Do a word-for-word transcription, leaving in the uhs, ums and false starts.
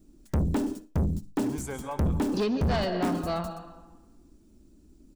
Yeni Zelanda. Yeni Zelanda.